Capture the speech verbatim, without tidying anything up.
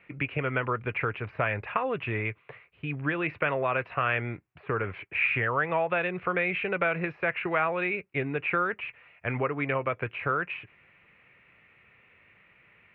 became a member of the Church of Scientology, he really spent a lot of time sort of sharing all that information about his sexuality in the church. And what do we know about the church?